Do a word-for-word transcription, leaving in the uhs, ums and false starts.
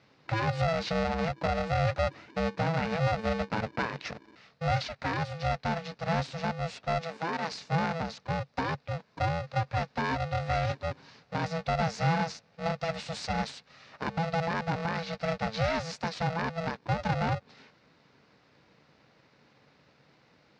Caso seja recolhido, então é removido para o pátio. Neste caso, o diretório de trânsito já buscou de várias formas contato com o proprietário do veículo, mas em todas elas não teve sucesso. Abandonado há mais de trinta dias, estacionado na contramão,